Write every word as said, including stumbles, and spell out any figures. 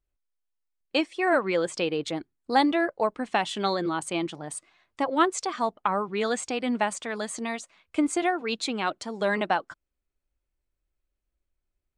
If you're a real estate agent, lender, or professional in Los Angeles that wants to help our real estate investor listeners, consider reaching out to learn about